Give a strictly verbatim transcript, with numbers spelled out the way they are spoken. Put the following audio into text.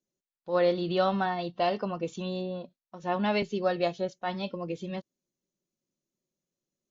por el idioma y tal, como que sí, o sea, una vez igual viajé a España y como que sí me